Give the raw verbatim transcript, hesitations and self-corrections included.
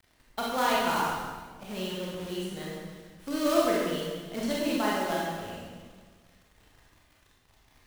A fly cop, a Canadian policeman, flew over to me and took me by the left wing.